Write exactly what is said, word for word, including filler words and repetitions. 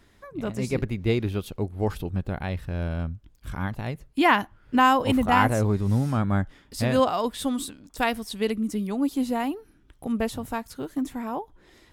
Dat is ik heb het idee dus dat ze ook worstelt met haar eigen geaardheid. Ja, nou of inderdaad. Geaardheid, hoe je het wil noemen, maar... maar ze hè. wil ook soms, twijfelt ze, wil ik niet een jongetje zijn? Komt best wel vaak terug in het verhaal.